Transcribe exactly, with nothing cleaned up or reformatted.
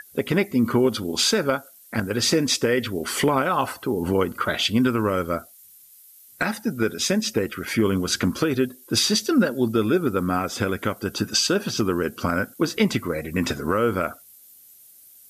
the connecting cords will sever and the descent stage will fly off to avoid crashing into the rover. After the descent stage refueling was completed, the system that will deliver the Mars helicopter to the surface of the red planet was integrated into the rover.